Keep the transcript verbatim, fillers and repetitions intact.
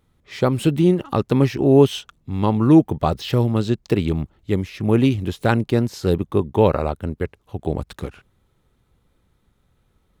شمس الدین التمش اوس مملوک بادشاہَو منٛز ترٛیٚیِم ییٚمۍ شمٲلی ہندوستان کٮ۪ن سٲبقہٕ غور علاقن پٮ۪ٹھ حکوٗمت کٔر۔